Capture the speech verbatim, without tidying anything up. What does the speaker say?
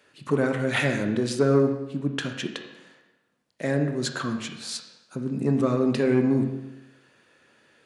He put out her hand as though he would touch it, and was conscious of an involuntary movement.